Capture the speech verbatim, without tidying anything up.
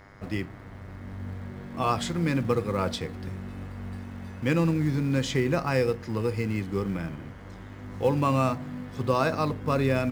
deyip aşır meni bir gıra çekti. Men onun yüzünde şeýle aýgytlygy heniz görmäm. Ol maňa Hudaý alyp barýan